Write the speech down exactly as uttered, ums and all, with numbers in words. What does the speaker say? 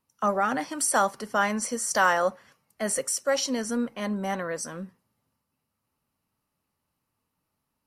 Arana himself defines his style as expressionism and mannerism.